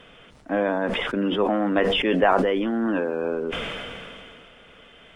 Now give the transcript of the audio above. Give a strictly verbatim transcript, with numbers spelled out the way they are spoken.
euh, puisque nous aurons Mathieu Dardaillon euh,